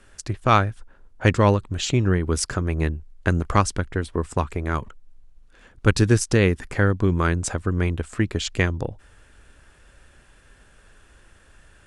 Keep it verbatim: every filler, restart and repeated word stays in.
sixty-five, hydraulic machinery was coming in, and the prospectors were flocking out. But to this day, the Caribou mines have remained a freakish gamble.